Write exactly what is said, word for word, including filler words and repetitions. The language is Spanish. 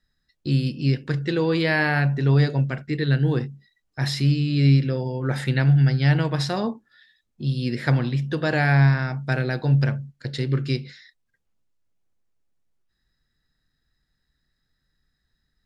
y, y después te lo voy a, te lo voy a compartir en la nube. Así lo, lo afinamos mañana o pasado y dejamos listo para, para la compra, ¿cachai? Porque